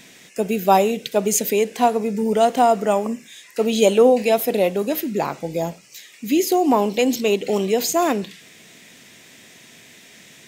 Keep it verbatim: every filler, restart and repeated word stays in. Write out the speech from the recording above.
कभी वाइट, कभी सफ़ेद था, कभी भूरा था, ब्राउन, कभी येलो हो गया, फिर रेड हो गया, फिर ब्लैक हो गया. We saw mountains made only of sand.